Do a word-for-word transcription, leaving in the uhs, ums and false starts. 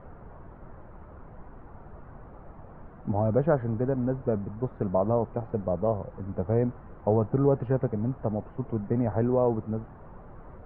ما هو يا باشا عشان كده الناس بقت بتبص لبعضها وبتحسب بعضها، انت فاهم؟ هو طول الوقت شايفك ان انت مبسوط والدنيا حلوه وبتنزل.